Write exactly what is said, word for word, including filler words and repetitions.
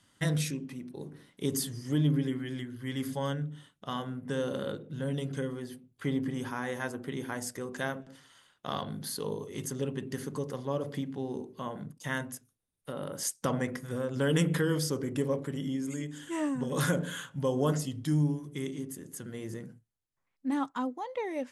and shoot people. It's really, really, really, really fun. Um, the learning curve is pretty, pretty high. It has a pretty high skill cap. Um, so it's a little bit difficult. A lot of people um, can't uh, stomach the learning curve, so they give up pretty easily. Yeah. But but once you do, it, it's it's amazing. Now, I wonder if